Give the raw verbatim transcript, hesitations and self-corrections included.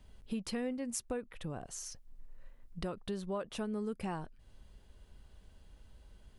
He turned and spoke to us. "Doctors, watch on the lookout."